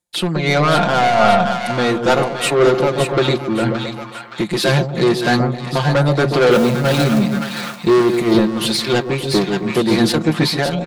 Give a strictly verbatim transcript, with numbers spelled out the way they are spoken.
Eso me lleva a meditar sobre otras dos películas que quizás están más o menos dentro de la misma línea, eh, que no sé si las viste, la inteligencia artificial